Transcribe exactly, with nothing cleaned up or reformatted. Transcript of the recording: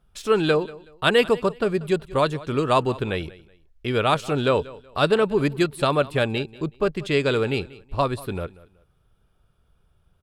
రాష్ట్రంలో అనేక కొత్త విద్యుత్ ప్రాజెక్టులు రాబోతున్నాయి. ఇవి రాష్ట్రంలో అదనపు విద్యుత్ సామర్థ్యాన్ని ఉత్పత్తి చేయగలవని భావిస్తున్నారు.